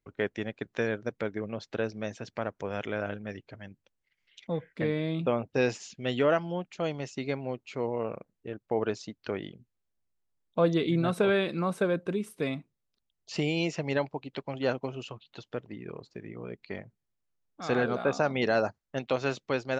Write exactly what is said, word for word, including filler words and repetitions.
porque tiene que tener de perder unos tres meses para poderle dar el medicamento. Ok. Entonces me llora mucho y me sigue mucho el pobrecito y Oye, y una no se cosa. ve, no se ve triste. Sí, se mira un poquito con ya con sus ojitos perdidos, te digo de que se le nota esa Ala. mirada. Entonces, pues me da